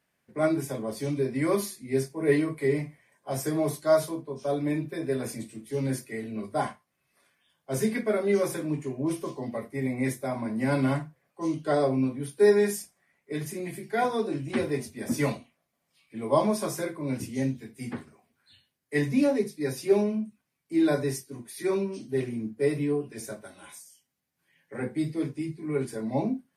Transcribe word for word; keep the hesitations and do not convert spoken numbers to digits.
plan de salvación de Dios, y es por ello que hacemos caso totalmente de las instrucciones que Él nos da. Así que para mí va a ser mucho gusto compartir en esta mañana con cada uno de ustedes el significado del día de expiación. Y lo vamos a hacer con el siguiente título: El día de expiación y la destrucción del imperio de Satanás. Repito el título del sermón: